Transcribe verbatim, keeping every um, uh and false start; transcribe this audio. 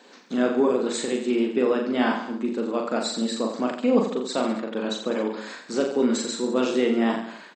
города среди бела дня убит адвокат Станислав Маркелов, тот самый, который оспаривал закон с освобождения